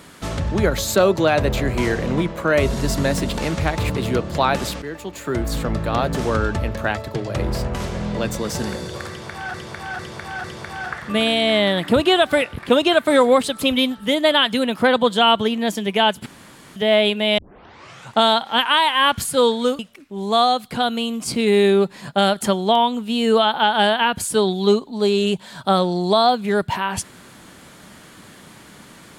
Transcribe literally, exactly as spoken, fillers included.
We are so glad that you're here, and we pray that this message impacts you as you apply the spiritual truths from God's Word in practical ways. Let's listen in. Man, can we get it up for can we get it up for your worship team? Didn't they not do an incredible job leading us into God's today, man? Uh, I, I absolutely love coming to uh, to Longview. I, I absolutely uh, love your pastor.